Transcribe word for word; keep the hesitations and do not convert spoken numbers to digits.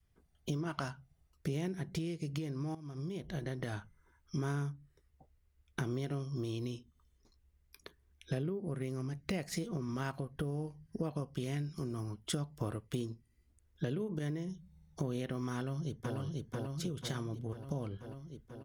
imaka pien atye ki gin mo ma mit adada ma amito mini. Lalu oringo matek ci omako too woko pien onongo cok poto piny. Lalu bene oito malo i polo i polo ci ocamo but pol.